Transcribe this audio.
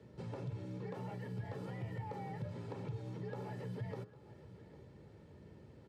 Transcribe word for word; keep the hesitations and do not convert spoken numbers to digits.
You know I just said lady. You know I just said.